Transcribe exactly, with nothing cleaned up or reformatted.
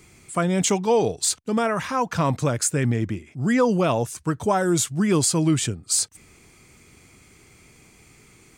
Financial goals, no matter how complex they may be. Real wealth requires real solutions.